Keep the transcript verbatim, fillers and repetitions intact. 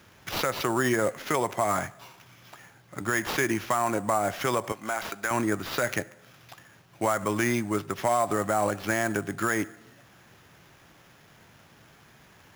Caesarea Philippi, a great city founded by Philip of Macedonia the Second, who I believe was the father of Alexander the Great.